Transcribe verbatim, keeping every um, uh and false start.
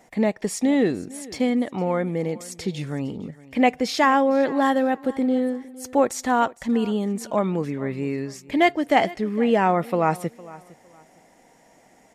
Connect the snooze, ten more minutes to dream. Connect the shower, lather up with the news, sports talk, comedians, or movie reviews. Connect with that three-hour philosophy.